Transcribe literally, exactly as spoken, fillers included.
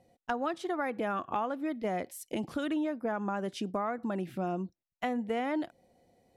I want you to write down all of your debts, including your grandma that you borrowed money from, and then